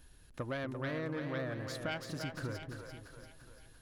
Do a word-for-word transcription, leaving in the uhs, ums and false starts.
The lamb ran and ran as fast as he could.